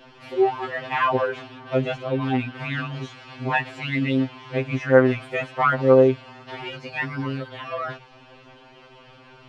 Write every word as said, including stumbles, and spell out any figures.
four hundred hours of just aligning panels, wet sanding, making sure everything fits properly, painting everywhere with power.